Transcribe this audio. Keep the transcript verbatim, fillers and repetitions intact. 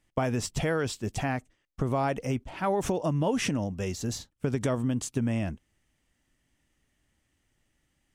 by this terrorist attack provide a powerful emotional basis for the government's demand.